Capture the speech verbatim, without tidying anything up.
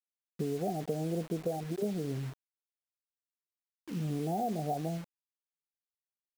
Y bueno, tengo un grupito de amigos y, y nada, nos vamos